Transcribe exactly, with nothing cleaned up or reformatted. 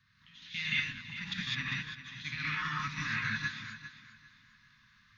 Tout ce qui est professionnel, c'est également